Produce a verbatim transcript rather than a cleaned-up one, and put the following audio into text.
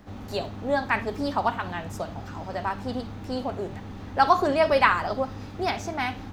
เกี่ยวเรื่องกันคือพี่เขาก็ทำงานส่วนของเขาเข้าใจป่ะพี่ที่พี่คนอื่นอ่ะเราก็คือเรียกไปด่าแล้วก็พูดเนี่ยใช่ไหม